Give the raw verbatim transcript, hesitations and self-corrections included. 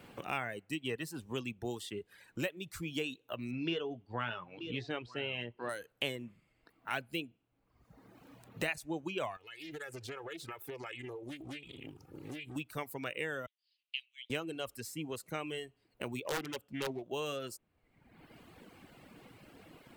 all right, yeah, this is really bullshit. Let me create a middle ground. Middle you see what I'm ground. saying? Right. And I think that's where we are. Like, even as a generation, I feel like, you know, we we we, we come from an era and we're young enough to see what's coming and we old enough to know what was.